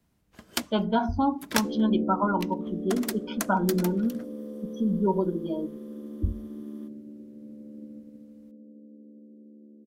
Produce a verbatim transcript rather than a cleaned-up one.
Cette version contient des paroles en portugais écrites par lui-même, Silvio Rodrigues.